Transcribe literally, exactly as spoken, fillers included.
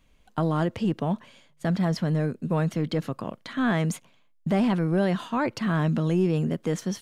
a lot of people, sometimes when they're going through difficult times, they have a really hard time believing that this was